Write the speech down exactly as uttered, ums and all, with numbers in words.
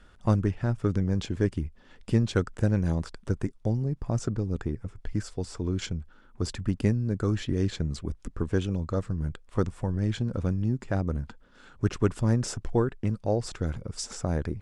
On behalf of the Mensheviki, Ginchuk then announced that the only possibility of a peaceful solution was to begin negotiations with the provisional government for the formation of a new cabinet, which would find support in all strata of society.